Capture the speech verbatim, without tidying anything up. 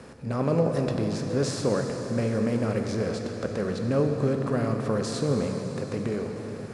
Nominal entities of this sort may or may not exist, but there is no good ground for assuming that they do.